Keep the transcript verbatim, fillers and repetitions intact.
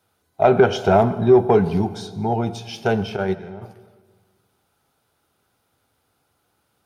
Halberstam, Leopold Dukes, Moritz Steinscheider.